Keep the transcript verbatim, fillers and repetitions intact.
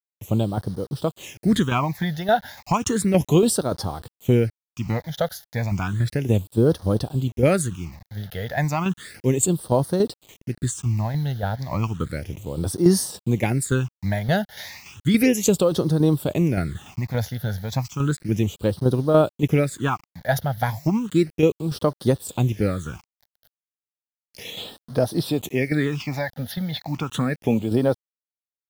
von der Marke Birkenstock. Gute Werbung für die Dinger. Heute ist ein noch größerer Tag für die Birkenstocks. Der Sandalenhersteller, der wird heute an die Börse gehen, will Geld einsammeln und ist im Vorfeld mit bis zu neun Milliarden Euro bewertet worden. Das ist eine ganze Menge. Wie will sich das deutsche Unternehmen verändern? Nikolaus Liefen ist Wirtschaftsjournalist, mit dem sprechen wir drüber. Nikolaus, ja, erstmal, warum geht Birkenstock jetzt an die Börse? Das ist jetzt ehrlich gesagt ein ziemlich guter Zeitpunkt. Wir sehen das